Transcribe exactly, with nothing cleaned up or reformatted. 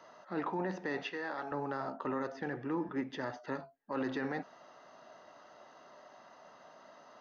Alcune specie hanno una colorazione blu-grigiastra o leggermente